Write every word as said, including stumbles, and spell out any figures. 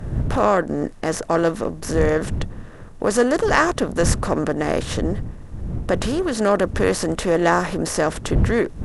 Pardon, as Olive observed, was a little out of this combination, but he was not a person to allow himself to droop.